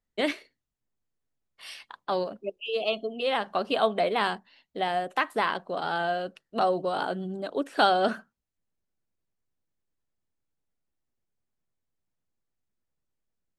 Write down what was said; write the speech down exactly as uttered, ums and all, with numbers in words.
Ồ, nhiều khi em cũng nghĩ là có khi ông đấy là là tác giả của bầu của um, Út Khờ.